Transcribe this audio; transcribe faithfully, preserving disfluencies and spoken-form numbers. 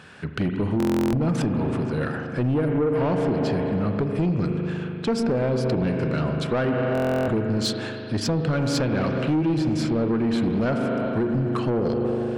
There are people who do nothing over there, and yet we're awfully taken up in England. Just as, to make the balance right, goodness, they sometimes send out beauties and celebrities who left Britain cold.